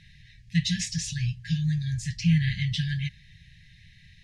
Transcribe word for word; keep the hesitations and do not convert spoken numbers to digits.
The Justice League calling on Zatanna and John